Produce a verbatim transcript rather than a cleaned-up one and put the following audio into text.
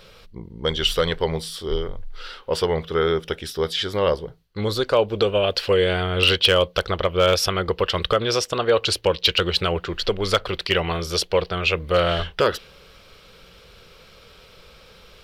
będziesz w stanie pomóc osobom, które w takiej sytuacji się znalazły. Muzyka obudowała twoje życie od tak naprawdę samego początku, a mnie zastanawiało, czy sport cię czegoś nauczył, czy to był za krótki romans ze sportem, żeby... Tak.